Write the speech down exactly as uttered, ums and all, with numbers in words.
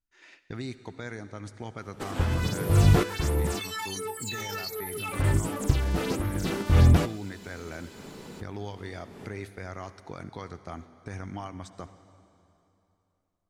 Ja viikko perjantaina sitten lopetetaan tämmöiseen niin sanottuun D-läpiin, suunnitellen ja luovia briefejä ratkoen. Koitetaan tehdä maailmasta